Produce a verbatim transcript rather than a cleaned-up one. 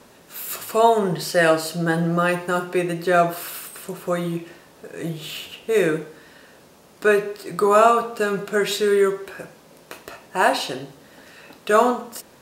phone salesman might not be the job for you, you, but go out and pursue your passion. Don't